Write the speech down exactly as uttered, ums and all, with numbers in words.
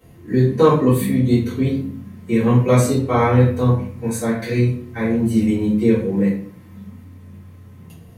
Le temple fut détruit et remplacé par un temple consacré à une divinité romaine.